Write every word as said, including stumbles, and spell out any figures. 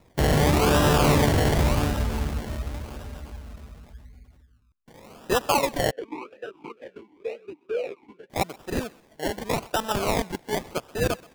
Eu falo que é onde nós está maior de terça-feira,